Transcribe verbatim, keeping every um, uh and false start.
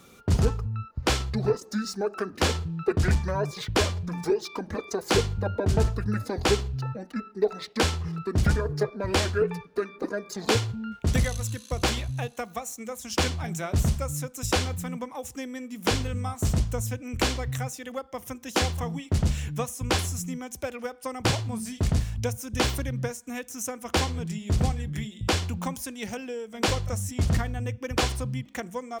Du hast diesmal kein Glück, der Gegner hat sich stark, du wirst komplett zerpflückt, aber mach dich nicht verrückt und üb noch ein Stück, denn jeder zahlt mal Lehrgeld, denk daran zurück. Digga, was gibt bei dir, Alter, was denn das für Stimmeinsatz? Das hört sich an, als wenn du beim Aufnehmen in die Windel machst. Das finden Kinder krass, jede Rapper find dich auch verweak. Was du machst, ist niemals Battle Rap, sondern Popmusik. Dass du dich für den Besten hältst, ist einfach Comedy, Wannabe. Du kommst in die Hölle, wenn Gott das sieht. Keiner nickt mit dem Kopf zur Beat, kein Wunder.